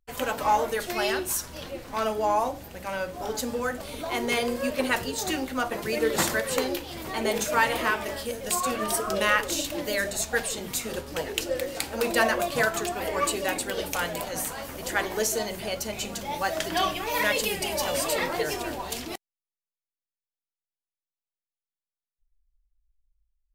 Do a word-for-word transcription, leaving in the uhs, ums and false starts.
Put up all of their plants on a wall, like on a bulletin board, and then you can have each student come up and read their description, and then try to have the, kid, the students match their description to the plant. And we've done that with characters before too. That's really fun because they try to listen and pay attention to what the matching the details to the character.